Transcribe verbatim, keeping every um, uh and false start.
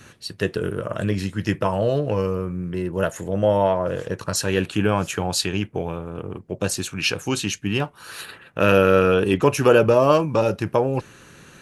C'est peut-être euh, un exécuté par an, euh, mais voilà, faut vraiment être un serial killer, un tueur en série pour euh, pour passer sous l'échafaud, si je puis dire. Euh, et quand tu vas là-bas, bah tes parents